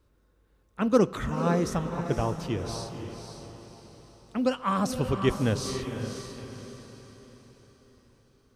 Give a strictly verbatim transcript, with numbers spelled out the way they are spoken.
I'm going to cry some crocodile tears. I'm going to ask for forgiveness.